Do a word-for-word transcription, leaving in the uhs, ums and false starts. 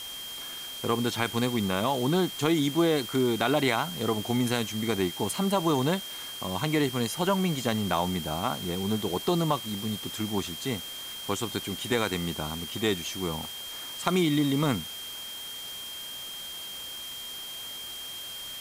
여러분들 잘 보내고 있나요? 오늘 저희 이 부에 그 날라리야 여러분 고민 사연 준비가 돼 있고 삼, 사 부에 오늘 어, 한겨레 신문의 서정민 기자님 나옵니다. 예, 오늘도 어떤 음악 이분이 또 들고 오실지 벌써부터 좀 기대가 됩니다. 한번 기대해 주시고요. 삼이일일님은